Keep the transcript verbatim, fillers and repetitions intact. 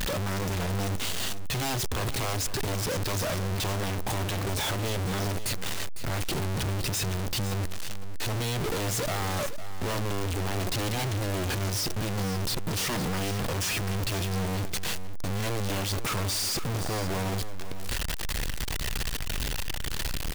around learning. Today's podcast is a Does Ilm Jama recorded with Habib Malik back in twenty seventeen. Habib is a well-known humanitarian who has been on the front line of humanitarian work for many years across the whole world.